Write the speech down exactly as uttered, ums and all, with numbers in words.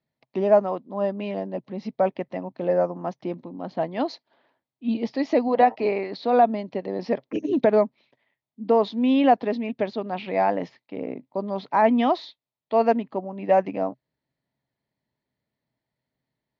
que llegan a nueve mil en el principal que tengo, que le he dado más tiempo y más años. Y estoy segura que solamente deben ser, perdón, dos mil a tres mil personas reales, que con los años toda mi comunidad, digamos,